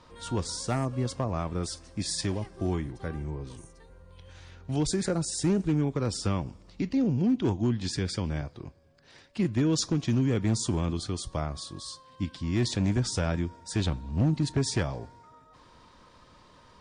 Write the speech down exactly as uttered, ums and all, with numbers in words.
suas sábias palavras e seu apoio carinhoso. Você será sempre em meu coração e tenho muito orgulho de ser seu neto. Que Deus continue abençoando os seus passos e que este aniversário seja muito especial.